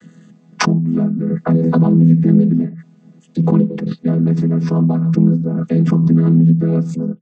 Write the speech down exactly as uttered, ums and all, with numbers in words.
Çok güzeldir. Aynı zamanda müziklerine bile ikoniktir. Yani mesela şu an baktığımızda en çok dinlenen müzikler arasında